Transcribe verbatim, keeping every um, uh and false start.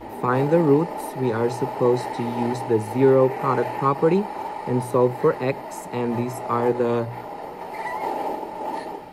Find the roots. We are supposed to use the zero product property and solve for x, and these are the